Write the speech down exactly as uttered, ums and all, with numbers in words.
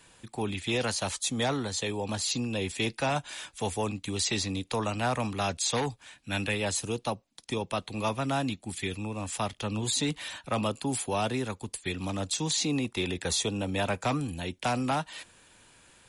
Olivier zavy mialina izay eo amasinina iveka vaovaon'ny diosezin'ny Tolagnaro amin'ny lahady izao nandray azy ireo teo ampatongavana ny governoran'ny faritra Nosy Ramatoa Voary Rakotovelo Manantsoa sy ny delegasiona miaraka aminy nahitana